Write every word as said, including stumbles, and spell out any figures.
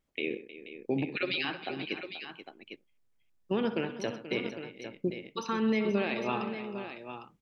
っていう目論みがあったんだけど、合わなくなっちゃって、ここさんねんぐらいは